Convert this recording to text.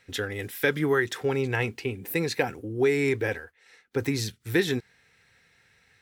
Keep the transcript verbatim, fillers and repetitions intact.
journey in February twenty nineteen. Things got way better, but these visions